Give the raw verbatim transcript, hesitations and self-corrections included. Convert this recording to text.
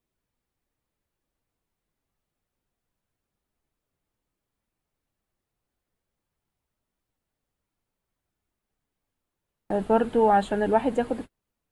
برضو عشان الواحد ياخد